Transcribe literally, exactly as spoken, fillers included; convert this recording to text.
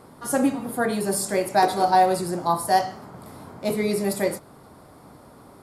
Some people prefer to use a straight spatula. I always use an offset. If you're using a straight